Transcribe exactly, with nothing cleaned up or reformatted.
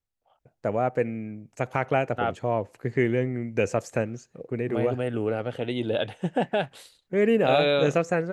แต่ว่าเป็นสักพักแล้วแต่ครับผมชอบก็คือเรื่อง The Substance คุณได้ดูไม่ว่าไม่รู้นะไม่เคยได้ยินเลยอัน เฮ้ยนี่เหรเอออ The Substance